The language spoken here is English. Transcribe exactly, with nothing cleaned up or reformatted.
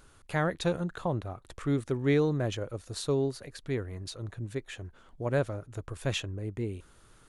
Character and conduct prove the real measure of the soul's experience and conviction, whatever the profession may be.